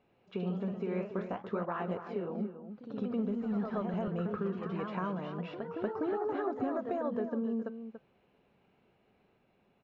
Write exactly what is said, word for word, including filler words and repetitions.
James and Sirius were set to arrive at two. Keeping busy until then may prove to be a challenge, but Cleo's house never failed as a means of